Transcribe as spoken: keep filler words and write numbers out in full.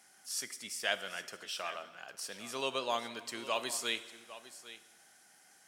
sixty-seven, I took a shot on Mads, and he's a little bit long in the tooth. Obviously,